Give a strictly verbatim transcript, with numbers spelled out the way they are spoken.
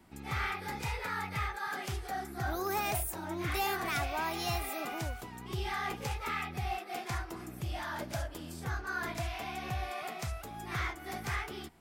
روح سرود نوای ظهور بیا که درد دلمون زیاد و بیشماره.